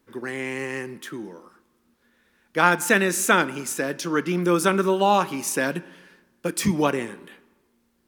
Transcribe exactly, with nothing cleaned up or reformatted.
grand tour. God sent his son, he said, to redeem those under the law, he said, but to what end?